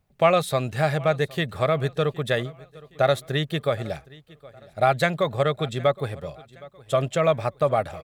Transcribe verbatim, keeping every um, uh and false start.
ଗୋପାଳ ସନ୍ଧ୍ୟା ହେବା ଦେଖି ଘର ଭିତରକୁ ଯାଇ ତାର ସ୍ତ୍ରୀକି କହିଲା, ରାଜାଙ୍କ ଘରକୁ ଯିବାକୁ ହେବ, ଚଞ୍ଚଳ ଭାତ ବାଢ଼ ।